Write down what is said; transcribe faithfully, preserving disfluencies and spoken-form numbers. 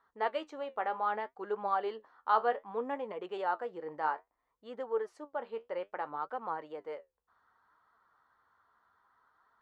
நகைச்சுவை படமான குலுமாலில் அவர் முன்னணி நடிகையாக இருந்தார். இது ஒரு சூப்பர் ஹிட் திரைப்படமாக மாறியது.